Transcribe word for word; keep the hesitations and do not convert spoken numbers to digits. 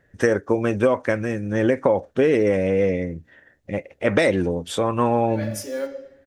per come gioca ne- nelle coppe è, è- è bello. Sono, Vabbè, sì, eh.